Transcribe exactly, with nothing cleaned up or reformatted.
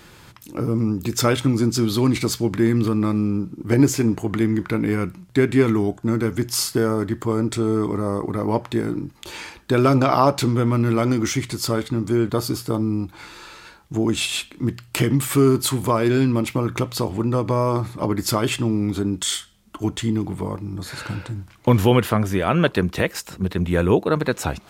Ähm, die Zeichnungen sind sowieso nicht das Problem, sondern wenn es denn ein Problem gibt, dann eher der Dialog, ne? Der Witz, der, die Pointe oder, oder überhaupt der, der lange Atem, wenn man eine lange Geschichte zeichnen will. Das ist dann, wo ich mit kämpfe zuweilen. Manchmal klappt es auch wunderbar, aber die Zeichnungen sind Routine geworden, das ist kein Ding. Und womit fangen Sie an? Mit dem Text, mit dem Dialog oder mit der Zeichnung?